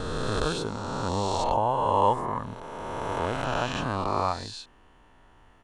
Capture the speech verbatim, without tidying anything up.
person, form, action, eyes.